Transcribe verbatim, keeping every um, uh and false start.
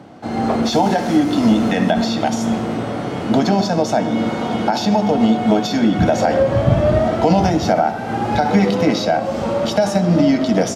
小尺行きに連絡します。ご乗車の際、足元にご注意ください。この電車は各駅停車北千里行きです。